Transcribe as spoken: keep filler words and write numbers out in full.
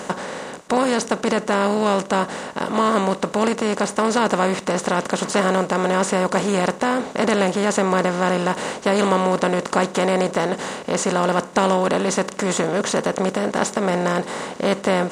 pohjasta pidetään huolta, maahanmuuttopolitiikasta on saatava yhteiset ratkaisut. Sehän on tämmöinen asia, joka hiertää edelleenkin jäsenmaiden välillä ja ilman muuta nyt kaikkein eniten esillä olevat taloudelliset kysymykset, että miten tästä mennään eteenpäin.